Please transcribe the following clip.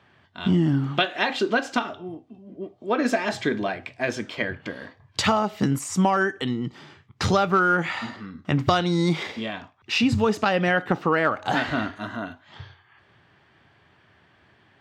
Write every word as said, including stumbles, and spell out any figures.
Um, yeah. But actually, let's talk. What is Astrid like as a character? Tough and smart and clever mm-hmm. and funny. Yeah. She's voiced by America Ferrera. Uh-huh, uh-huh.